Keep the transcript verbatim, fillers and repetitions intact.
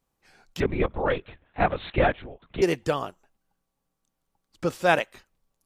Give me a break. Have a schedule. Get it done. It's pathetic.